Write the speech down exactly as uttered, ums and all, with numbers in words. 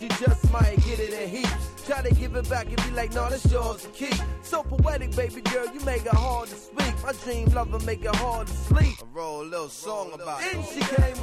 You just might get it in heaps. Try to give it back and be like, no, that's yours to keep. So poetic, baby girl, you make it hard to speak. My dream lover make it hard to sleep. I wrote a little song about it. And she came